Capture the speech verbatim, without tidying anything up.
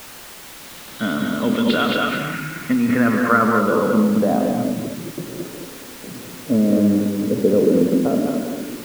um, opens up, and you can have a parabola that opens down. And if it opens up,